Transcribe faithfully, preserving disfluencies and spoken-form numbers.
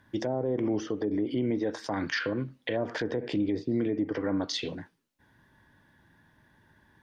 evitare l'uso delle immediate function e altre tecniche simili di programmazione.